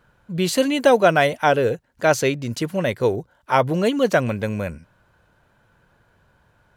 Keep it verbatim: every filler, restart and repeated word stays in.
बिसोरनि दावगानाय आरो गासै दिन्थिफुंनायखौ आबुङै मोजां मोनदोंमोन।